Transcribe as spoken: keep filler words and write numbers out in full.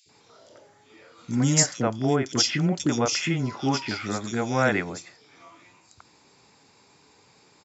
Мне с тобой, почему ты вообще не хочешь разговаривать?